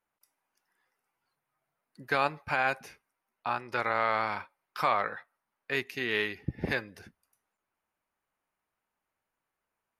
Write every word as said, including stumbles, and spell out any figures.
Gunpat Andhra Kar aka Hind.